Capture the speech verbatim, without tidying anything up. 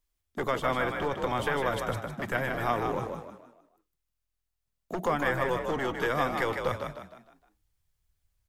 joka saa meidät tuottamaan sellaista, mitä emme halua. Kukaan ei halua kurjuutta ja hankeutta,